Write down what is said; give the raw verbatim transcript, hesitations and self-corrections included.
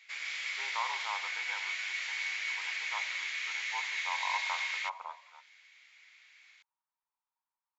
Teed aru saada tegevus, mis on mingisugune segasevõitu reformikava akasta tabrata.